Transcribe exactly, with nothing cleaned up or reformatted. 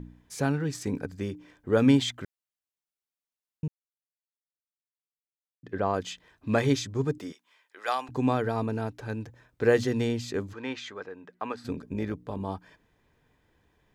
ꯁꯥꯟꯅꯔꯣꯏꯁꯤꯡ ꯑꯗꯨꯗꯤ ꯔꯃꯦꯁ ꯔꯥꯖ, ꯃꯍꯦꯁ ꯚꯨꯄꯇꯤ, ꯔꯥꯝꯀꯨꯃꯥꯔ ꯔꯥꯃꯥꯅꯥꯊꯟ, ꯄ꯭ꯔꯖꯅꯦꯁ ꯒꯨꯟꯅꯦꯁ꯭ꯋꯔꯟ ꯑꯃꯁꯨꯡ ꯅꯤꯔꯨꯄꯃꯥ